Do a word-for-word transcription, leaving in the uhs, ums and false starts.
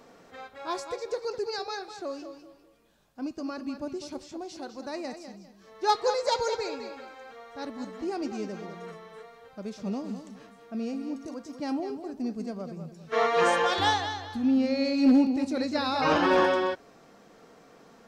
আজ থেকে যখন তুমি আমার সই, আমি তোমার বিপদে সবসময় সর্বদাই আছি। যখনই যা বলবে তার বুদ্ধি আমি দিয়ে দেবো। তবে শোনো, আমি এই মুহূর্তে বলছি কেমন করে তুমি পূজা পাবে। তুমি এই মুহূর্তে চলে যাও।